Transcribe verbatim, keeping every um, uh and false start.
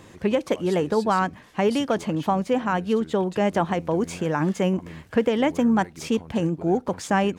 佢一直以嚟都話喺呢個情況之下要做嘅就係保持冷靜。佢哋咧正密切評估局勢，